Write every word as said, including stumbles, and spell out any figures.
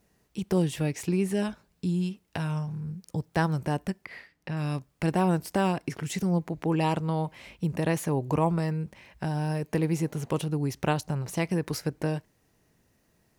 И този човек слиза и а, оттам нататък а, предаването става изключително популярно, интересът е огромен, а, телевизията започва да го изпраща навсякъде по света.